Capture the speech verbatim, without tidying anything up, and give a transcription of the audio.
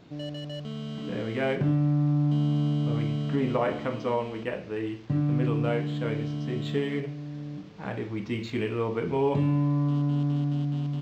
There we go. When the green light comes on, we get the, the middle note showing us it's in tune, and if we detune it a little bit more,